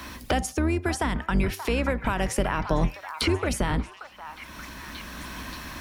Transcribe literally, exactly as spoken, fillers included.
That's three percent on your favorite products at Apple, two percent